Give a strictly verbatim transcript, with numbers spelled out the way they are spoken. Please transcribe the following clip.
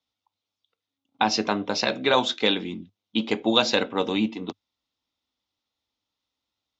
a setanta-set graus Kelvin i que puga ser produït industrialment.